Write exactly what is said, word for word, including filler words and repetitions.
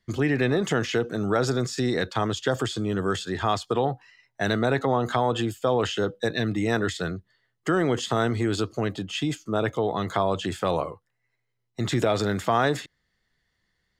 completed an internship and residency at Thomas Jefferson University Hospital and a medical oncology fellowship at M D Anderson, during which time he was appointed Chief Medical Oncology Fellow. In two thousand five,